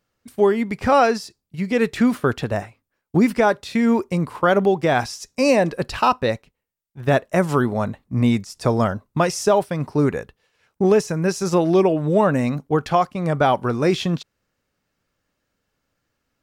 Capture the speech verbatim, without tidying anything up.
for you because you get a twofer today. We've got two incredible guests and a topic that everyone needs to learn, myself included. Listen, this is a little warning. We're talking about relationships.